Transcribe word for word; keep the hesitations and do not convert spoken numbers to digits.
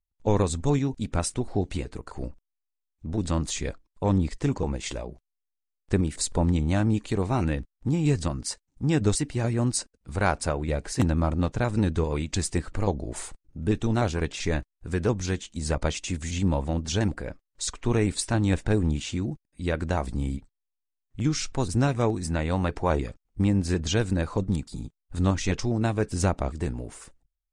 O rozboju i pastuchu Pietrku. Budząc się, o nich tylko myślał. Tymi wspomnieniami kierowany, nie jedząc, nie dosypiając, wracał jak syn marnotrawny do ojczystych progów, by tu nażreć się, wydobrzeć i zapaść w zimową drzemkę, z której wstanie w pełni sił, jak dawniej. Już poznawał znajome płaje, między drzewne chodniki, w nosie czuł nawet zapach dymów.